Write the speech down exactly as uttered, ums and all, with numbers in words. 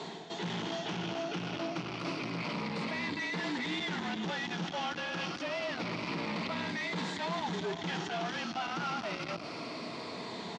Standing here and waiting for the chance, finding songs with guitar in my hand.